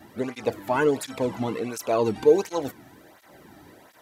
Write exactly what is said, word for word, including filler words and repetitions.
are going to be the final two Pokemon in this battle. They're both level